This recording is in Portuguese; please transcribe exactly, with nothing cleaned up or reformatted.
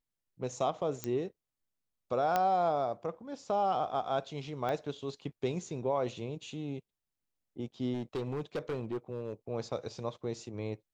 começar a fazer para para começar a, a atingir mais pessoas que pensem igual a gente e que tem muito que aprender com, com essa- esse nosso conhecimento.